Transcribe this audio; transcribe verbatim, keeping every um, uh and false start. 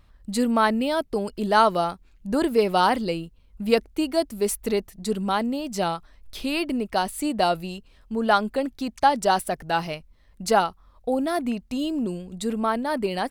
ਜੁਰਮਾਨਿਆਂ ਤੋਂ ਇਲਾਵਾ ਦੁਰਵਿਵਹਾਰ ਲਈ ਵਿਅਕਤੀਗਤ ਵਿਸਤ੍ਰਿਤ ਜੁਰਮਾਨੇ ਜਾਂ ਖੇਡ ਨਿਕਾਸੀ ਦਾ ਵੀ ਮੁਲਾਂਕਣ ਕੀਤਾ ਜਾ ਸਕਦਾ ਹੈ, ਜਾਂ ਉਨ੍ਹਾਂ ਦੀ ਟੀਮ ਨੂੰ ਜੁਰਮਾਨਾ ਦੇਣਾ